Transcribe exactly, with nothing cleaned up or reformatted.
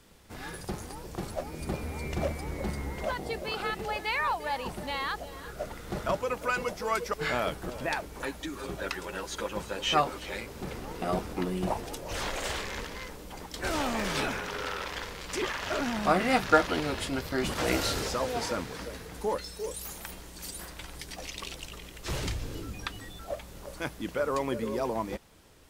Thought you'd be halfway there already, Snap. Helping a friend with droid trouble. Oh, now I do hope everyone else got off that ship, Help. okay? Help me. Why did I have grappling hooks in the first place? Self-assembly. Of course. You better only be yellow on the